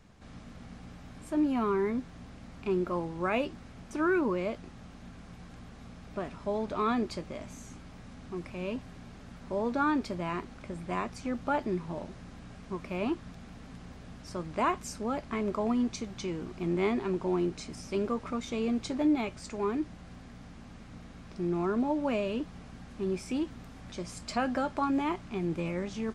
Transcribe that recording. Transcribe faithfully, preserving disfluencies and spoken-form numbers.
some yarn and go right through it, but hold on to this, okay? Hold on to that, because that's your buttonhole, okay? So that's what I'm going to do, and then I'm going to single crochet into the next one the normal way, and you see, just tug up on that and there's your